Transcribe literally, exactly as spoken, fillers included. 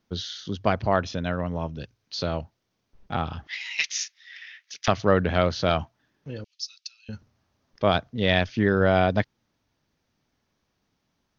was was bipartisan. Everyone loved it. So uh, it's it's a tough road to hoe. So yeah, what's that tell you? But yeah, if you're uh, next